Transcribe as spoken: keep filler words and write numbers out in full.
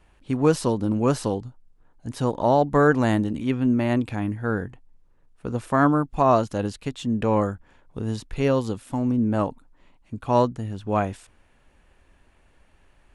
He whistled and whistled, until all birdland and even mankind heard, for the farmer paused at his kitchen door with his pails of foaming milk and called to his wife.